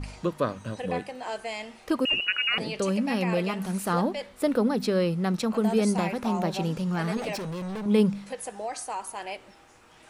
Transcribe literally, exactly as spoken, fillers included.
bước vào năm học mới. Thưa quý vị, tối ngày mười lăm tháng sáu, sân khấu ngoài trời nằm trong khuôn viên Đài Phát thanh và Truyền hình Thanh Hóa lại trở nên lung linh.